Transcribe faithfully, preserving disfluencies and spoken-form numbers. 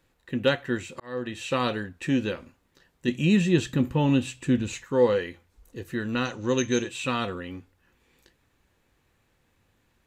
conductors already soldered to them. The easiest components to destroy, if you're not really good at soldering,